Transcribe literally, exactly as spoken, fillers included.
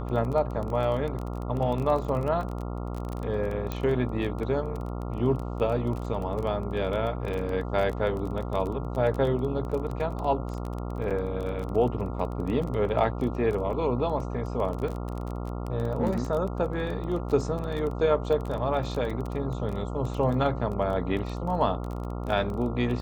falan derken bayağı oynadık. Ama ondan sonra e, şöyle diyebilirim. Yurtta, yurt zamanı ben bir ara e, K Y K yurdunda kaldım. K Y K yurdunda kalırken alt e, Bodrum katlı diyeyim. Böyle aktivite yeri vardı. Orada masa tenisi vardı. E, o esnada tabii yurttasın. E, yurtta yapacak ne var? Aşağı gidip tenis oynuyorsun. O sıra oynarken bayağı geliştim ama yani bu geliş